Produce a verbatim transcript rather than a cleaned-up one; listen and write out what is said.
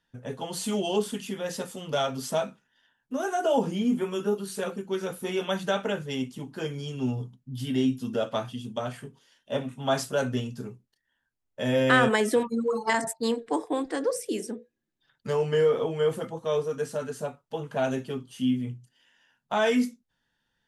É como se o osso tivesse afundado, sabe? Não é nada horrível, meu Deus do céu, que coisa feia, mas dá pra ver que o canino direito da parte de baixo é mais pra dentro. Ah, É, mas o meu é assim por conta do siso. não, o meu, o meu foi por causa dessa, dessa pancada que eu tive. Aí.